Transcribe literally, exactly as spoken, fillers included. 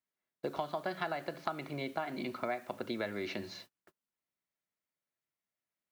The consultant highlighted some missing data and incorrect property valuations.